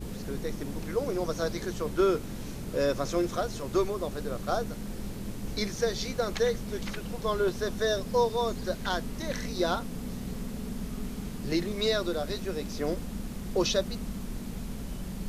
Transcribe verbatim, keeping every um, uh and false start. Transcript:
parce que le texte est beaucoup plus long, mais nous on va s'arrêter que sur deux, euh, enfin sur une phrase, sur deux mots en fait de la phrase. Il s'agit d'un texte qui se trouve dans le Sefer Orot HaTechia, les lumières de la résurrection, au chapitre